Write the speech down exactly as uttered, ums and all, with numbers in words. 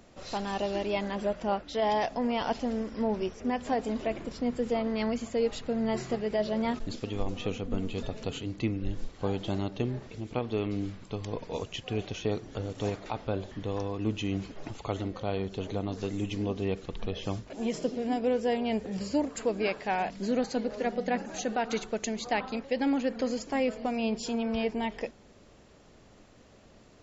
pana Reveriana za to, że umie o tym mówić na co dzień, praktycznie codziennie, musi sobie przypominać te wydarzenia. Nie spodziewałam się, że będzie tak też intymnie powiedziane o tym i naprawdę to odczytuję też jak, to jak apel do ludzi w każdym kraju, też dla nas, ludzi młodych, jak podkreślą. Jest to pewnego rodzaju nie, wzór człowieka, wzór osoby, która potrafi przebaczyć po czymś takim. Wiadomo, że to zostaje w pamięci, niemniej jednak